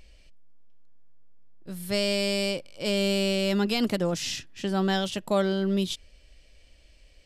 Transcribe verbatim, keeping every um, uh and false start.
ומגן קדוש, שזה אומר שכל מי